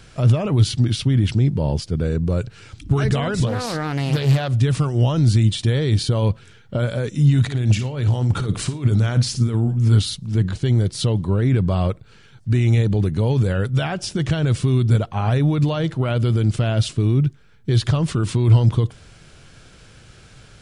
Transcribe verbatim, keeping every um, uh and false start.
I thought it was Swedish meatballs today, but regardless, they have different ones each day, so uh, you can enjoy home-cooked food, and that's the this, the thing that's so great about being able to go there. That's the kind of food that I would like rather than fast food, is comfort food, home-cooked